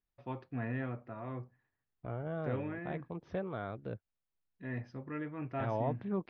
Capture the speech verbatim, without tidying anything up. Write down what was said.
foto com ela e tal. Ah, Então não vai é, acontecer nada. é só pra levantar, É assim. óbvio